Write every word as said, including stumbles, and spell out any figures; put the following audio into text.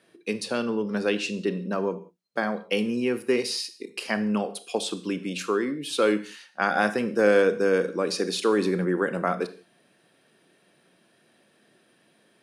internal organization didn't know about any of this, it cannot possibly be true. So uh, I think the, the, like I say, the stories are going to be written about this